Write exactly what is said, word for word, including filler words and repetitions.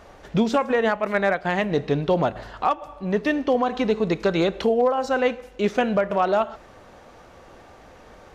दूसरा प्लेयर यहां पर मैंने रखा है नितिन तोमर। अब नितिन तोमर की देखो दिक्कत ये थोड़ा सा लाइक इफ एंड बट वाला